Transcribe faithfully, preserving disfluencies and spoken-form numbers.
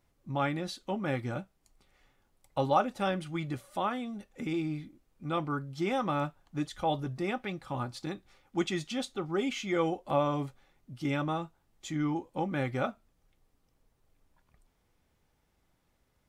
minus omega. A lot of times we define a number gamma that's called the damping constant, which is just the ratio of gamma to omega.